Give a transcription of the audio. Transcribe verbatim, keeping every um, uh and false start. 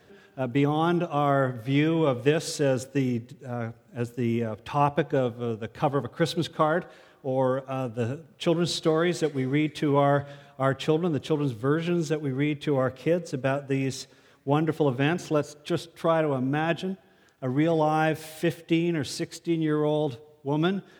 Uh, beyond our view of this as the uh, as the uh, topic of uh, the cover of a Christmas card, or uh, the children's stories that we read to our, our children, the children's versions that we read to our kids about these wonderful events, let's just try to imagine a real live fifteen or sixteen-year-old woman